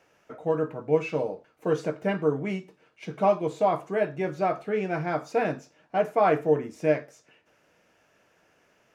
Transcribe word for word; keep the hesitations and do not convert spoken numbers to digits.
a quarter per bushel. For September wheat, Chicago Soft Red gives up three and a half cents at five forty-six.